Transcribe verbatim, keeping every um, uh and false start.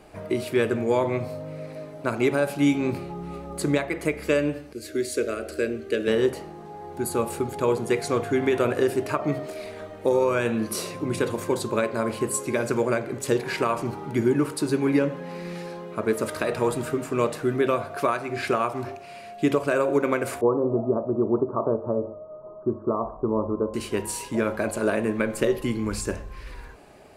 Ich werde morgen nach Nepal fliegen, zum Yakutsk-Rennen, das höchste Radrennen der Welt, bis auf fünftausendsechshundert Höhenmeter und elf Etappen. Und um mich darauf vorzubereiten, habe ich jetzt die ganze Woche lang im Zelt geschlafen, um die Höhenluft zu simulieren. Habe jetzt auf dreitausendfünfhundert Höhenmeter quasi geschlafen. Jedoch leider ohne meine Freundin, denn die hat mir die rote Karte erteilt fürs Schlafzimmer, sodass ich jetzt hier ganz alleine in meinem Zelt liegen musste.